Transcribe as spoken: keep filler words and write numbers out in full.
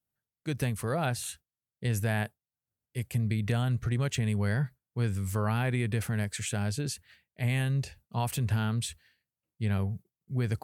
Good thing for us is that it can be done pretty much anywhere with a variety of different exercises, and oftentimes, you know, with